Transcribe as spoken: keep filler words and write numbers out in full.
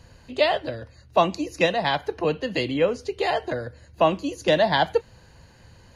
together. Funky's gonna have to put the videos together. Funky's gonna have to